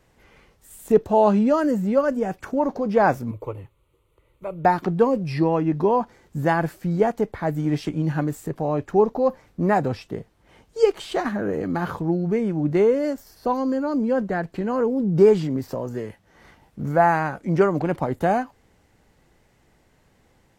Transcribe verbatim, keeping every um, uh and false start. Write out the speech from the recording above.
سپاهیان زیادی از ترک رو جذب میکنه و بغداد جایگاه ظرفیت پذیرش این همه سپاه ترک رو نداشته. یک شهر مخروبه‌ای بوده، سامرا میاد در کنار اون دژ میسازه و اینجا رو میکنه پایتخت.